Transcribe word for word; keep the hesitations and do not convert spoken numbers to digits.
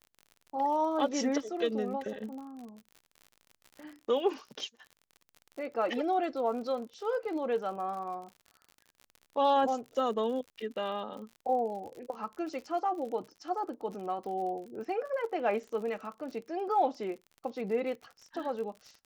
아 아 이게 진짜 릴스로 도 웃겼는데. 올라왔었구나. 너무 웃기다. 그러니까 이 노래도 완전 추억의 노래잖아. 와 완 진짜 너무 웃기다. 어 이거 가끔씩 찾아보거 찾아 듣거든 나도. 생각날 때가 있어. 그냥 가끔씩 뜬금없이 갑자기 뇌리에 탁 스쳐 가지고